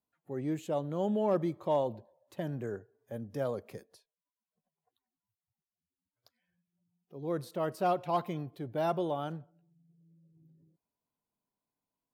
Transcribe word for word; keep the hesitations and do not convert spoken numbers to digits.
For you shall no more be called tender and delicate. The Lord starts out talking to Babylon